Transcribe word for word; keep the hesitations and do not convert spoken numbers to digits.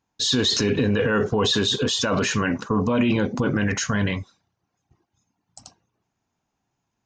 assisted in the Air Force's establishment, providing equipment and training.